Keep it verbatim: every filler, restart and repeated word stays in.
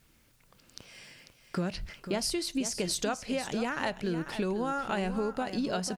Godt. Jeg synes, vi skal stoppe her. Jeg er blevet klogere, og jeg håber, I også